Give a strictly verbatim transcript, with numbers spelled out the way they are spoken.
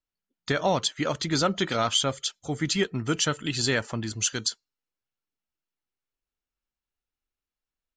Der Ort wie auch die gesamte Grafschaft profitierten wirtschaftlich sehr von diesem Schritt.